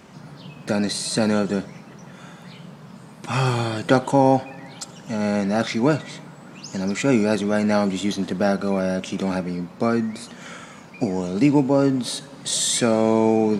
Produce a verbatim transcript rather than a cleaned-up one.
down the center of the uh, duck call, and it actually works. And I'm going to show you. As of right now, I'm just using tobacco. I actually don't have any buds or legal buds, so